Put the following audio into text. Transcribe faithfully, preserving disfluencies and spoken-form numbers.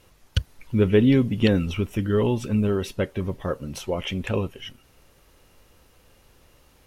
The video begins with the girls in their respective apartments watching television.